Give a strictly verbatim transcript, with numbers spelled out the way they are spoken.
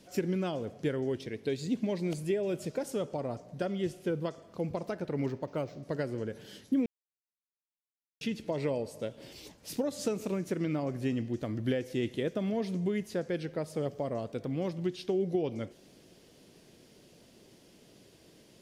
терминалы в первую очередь. То есть из них можно сделать кассовый аппарат. Там есть два компорта, которые мы уже показывали. Ищите, пожалуйста. Просто сенсорный терминал где-нибудь там в библиотеке. Это может быть, опять же, кассовый аппарат. Это может быть что угодно.